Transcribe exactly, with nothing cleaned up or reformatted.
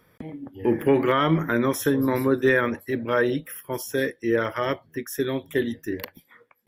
Au programme, un enseignement moderne hébraïque, français et arabe d'excellente qualité.